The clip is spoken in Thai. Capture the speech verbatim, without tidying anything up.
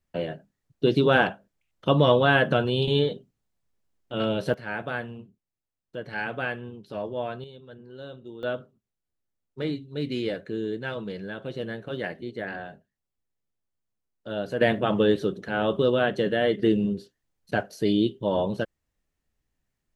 ไปอ่ะโดยที่ว่าเขามองว่าตอนนี้เอ่อสถาบันสถาบันสวนี่มันเริ่มดูแล้วไม่ไม่ดีอ่ะคือเน่าเหม็นแล้วเพราะฉะนั้นเขาอยากที่จะเอ่อแสดงความบริสุทธิ์เขาเพื่อว่าจะได้ดึงศักดิ์ศรีของ